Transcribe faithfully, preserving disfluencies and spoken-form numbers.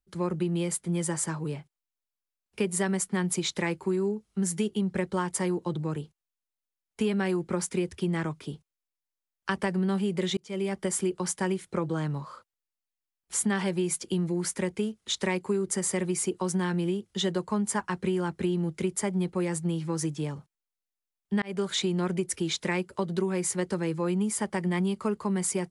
tvorby miest nezasahuje. Keď zamestnanci štrajkujú, mzdy im preplácajú odbory. Tie majú prostriedky na roky. A tak mnohí držitelia Tesly ostali v problémoch. V snahe výjsť im v ústrety, štrajkujúce servisy oznámili, že do konca apríla príjmu tridsať nepojazdných vozidiel. Najdlhší nordický štrajk od druhej svetovej vojny sa tak na niekoľko mesiacov